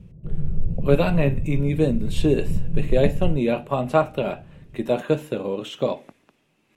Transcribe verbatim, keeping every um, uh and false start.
Roedd angen i ni fynd yn syth, felly aethon ni a'r plant adra gyda'r llythyr o'r ysgol.